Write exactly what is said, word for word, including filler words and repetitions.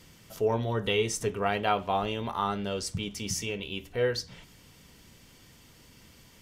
four more days to grind out volume on those B T C and E T H pairs.